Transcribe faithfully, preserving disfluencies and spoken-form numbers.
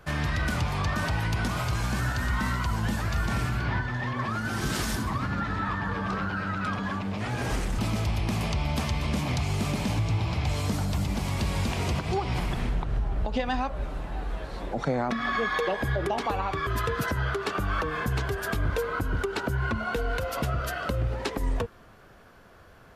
โอเคไหมครับโอเคครับเดี๋ยวผมต้องไปแล้วครับ